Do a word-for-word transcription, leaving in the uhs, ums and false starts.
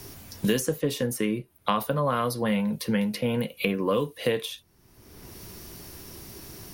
This efficiency often allows Wing to maintain a low pitch